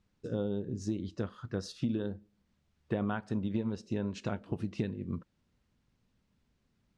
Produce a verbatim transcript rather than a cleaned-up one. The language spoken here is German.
äh, sehe ich doch, dass viele der Märkte, in die wir investieren, stark profitieren eben.